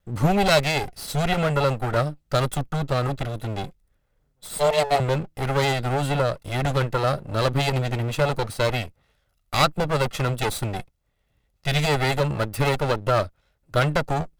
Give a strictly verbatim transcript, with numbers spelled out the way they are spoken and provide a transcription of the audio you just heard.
భూమిలాగే సూర్యమండలం కూడా తన చుట్టూ తాను తిరుగుతుంది. సూర్యబింబం ఇరవై ఐదు రోజుల ఏడు గంటల నలభై ఎనిమిది నిమిషాలకు ఒకసారి ఆత్మ ప్రదక్షిణం చేస్తుంది. తిరిగే వేగం మధ్యరేఖ వద్ద గంటకు